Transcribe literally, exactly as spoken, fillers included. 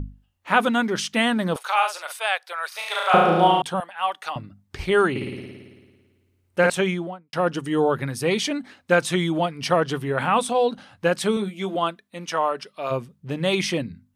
have an understanding of cause and effect, and are thinking about the long-term outcome, period. That's who you want in charge of your organization. That's who you want in charge of your household. That's who you want in charge of the nation.